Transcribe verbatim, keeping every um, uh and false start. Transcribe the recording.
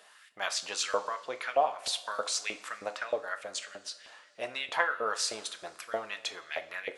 Messages are abruptly cut off, sparks leap from the telegraph instruments, and the entire Earth seems to have been thrown into a magnetic